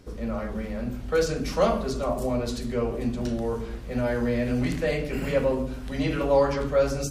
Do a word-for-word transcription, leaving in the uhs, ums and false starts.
in Iran. President Trump does not want us to go into war in Iran, and we think if we have a we needed a larger presence